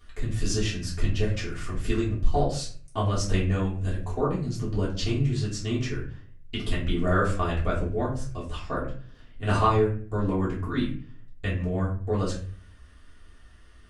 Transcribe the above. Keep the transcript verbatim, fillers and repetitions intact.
Can physicians conjecture from feeling the pulse, unless they know that according as the blood changes its nature, it can be rarefied by the warmth of the heart, in a higher or lower degree, and more or less